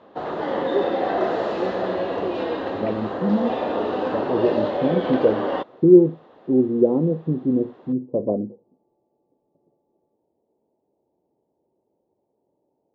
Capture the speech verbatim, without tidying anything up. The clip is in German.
Valentinus war also entfernt mit der Theodosianischen Dynastie verwandt.